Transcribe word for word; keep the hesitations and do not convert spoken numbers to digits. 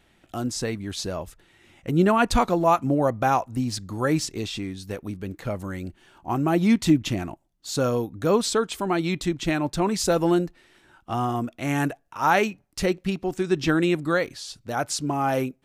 unsave yourself. And you know, I talk a lot more about these grace issues that we've been covering on my YouTube channel. So go search for my YouTube channel, Tony Sutherland, um, and I take people through the journey of grace. That's my